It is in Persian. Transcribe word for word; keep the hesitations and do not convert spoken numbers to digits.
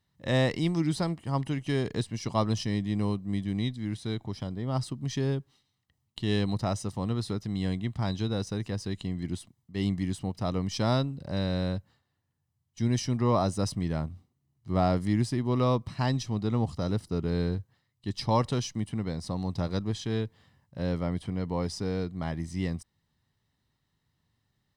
این ویروس هم همونطوری که اسمش رو قبلا شنیدین و میدونید ویروس کشنده‌ای محسوب میشه که متاسفانه به صورت میانگین پنجاه درصد کسایی که این ویروس به این ویروس مبتلا میشن جونشون رو از دست میدن و ویروس ایبولا پنج مدل مختلف داره که چهار تاش میتونه به انسان منتقل بشه و میتونه باعث مریضی انسان